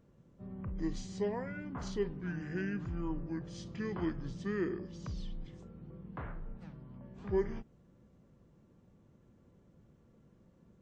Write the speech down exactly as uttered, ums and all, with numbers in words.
the science of behavior would still exist, but